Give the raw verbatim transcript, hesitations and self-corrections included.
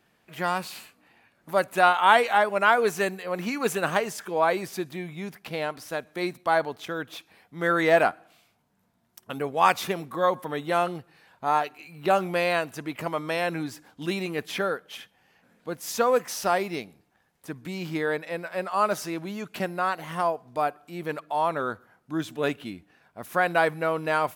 Josh. But uh, I, I, when I was in, when he was in high school, I used to do youth camps at Faith Bible Church, Marietta, and to watch him grow from a young, uh, young man to become a man who's leading a church. But so exciting to be here, and and, and honestly, we you cannot help but even honor Bruce Blakey, a friend I've known now